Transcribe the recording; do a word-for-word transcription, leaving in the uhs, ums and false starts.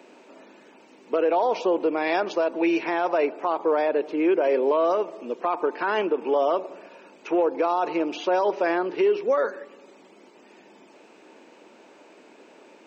But it also demands that we have a proper attitude, a love, and the proper kind of love toward God Himself and His Word.